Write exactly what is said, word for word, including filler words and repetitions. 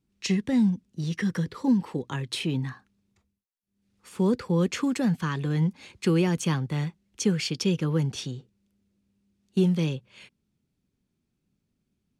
直奔一个个痛苦而去呢？佛陀初转法轮主要讲的就是这个问题，因为